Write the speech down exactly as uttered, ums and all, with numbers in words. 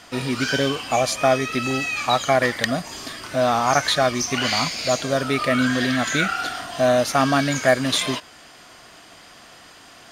එහි ඉදිකර අවස්ථාවේ තිබූ ආකාරයටම ආරක්ෂා වී තිබුණා. ධාතු ගර්භයේ කැණීම් වලින් අපි සාමාන්‍යයෙන් පැරණි